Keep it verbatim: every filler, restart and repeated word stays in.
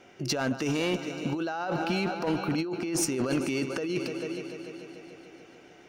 जानते हैं गुलाब की पंखुड़ियों के सेवन के तरीके।